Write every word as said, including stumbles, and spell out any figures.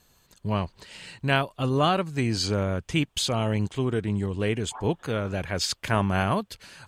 Wow. Now, a lot of these uh, tips are included in your latest book uh, that has come out.